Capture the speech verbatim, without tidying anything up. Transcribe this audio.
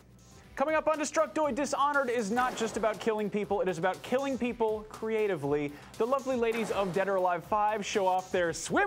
Coming up on Destructoid, Dishonored is not just about killing people, it is about killing people creatively. The lovely ladies of Dead or Alive five show off their swim